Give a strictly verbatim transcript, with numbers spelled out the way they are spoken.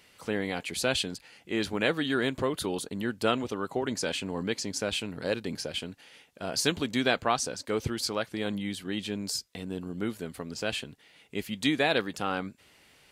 clearing out your sessions, is whenever you're in Pro Tools and you're done with a recording session or a mixing session or editing session, uh, simply do that process. Go through, select the unused regions, and then remove them from the session. If you do that every time,